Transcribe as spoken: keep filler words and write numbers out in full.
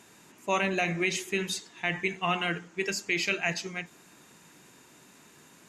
Foreign language films had been honored with a special achievement.